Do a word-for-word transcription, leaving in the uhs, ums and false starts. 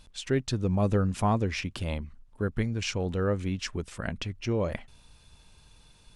Straight to the mother and father she came, gripping the shoulder of each with frantic joy.